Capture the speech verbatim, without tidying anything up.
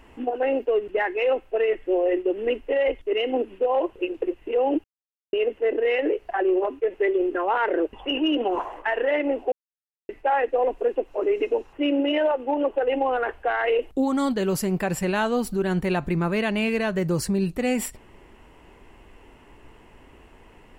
momento de aquellos presos del dos mil tres, tenemos dos en prisión, Miguel Ferrer, al igual que Félix Navarro. Seguimos al régimen de todos los presos políticos. Sin miedo alguno salimos a las calles. Uno de los encarcelados durante la Primavera Negra de dos mil tres